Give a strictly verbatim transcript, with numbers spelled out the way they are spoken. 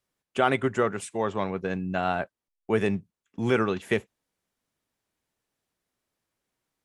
Johnny Gaudreau just scores one within uh, within literally fifty.